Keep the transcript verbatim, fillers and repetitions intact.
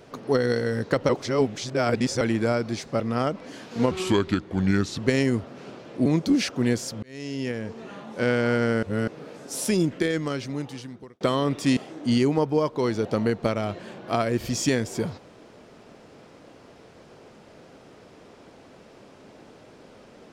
Capaz de solidariedade espalhar, uma pessoa que conhece bem juntos, conhece bem, é, é, sim, temas muito importantes e é uma boa coisa também para a eficiência.